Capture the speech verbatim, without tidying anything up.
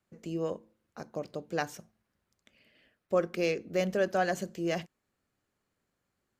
objetivo a corto plazo. Porque dentro de todas las actividades